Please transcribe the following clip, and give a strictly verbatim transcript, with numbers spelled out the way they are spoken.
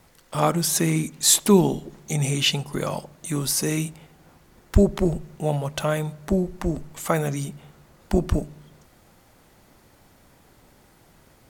How to say stool in Haitian Creole? You'll say poupou one more time, poupou. Finally, poupou.